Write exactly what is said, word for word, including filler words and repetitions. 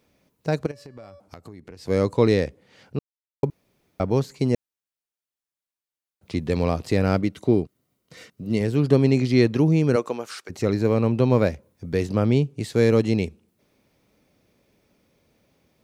tak pre seba, ako i pre svoje okolie. A boskyne či demolácia nábytku. Dnes už Dominik žije druhým rokom v špecializovanom domove, bez mamy i svojej rodiny.